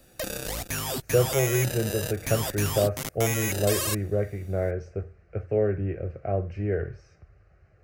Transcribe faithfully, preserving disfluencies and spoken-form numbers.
Several regions of the country thus only lightly recognize the authority of Algiers.